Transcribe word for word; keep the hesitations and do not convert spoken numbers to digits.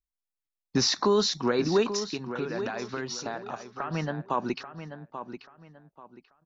The school's graduates include a diverse set of prominent public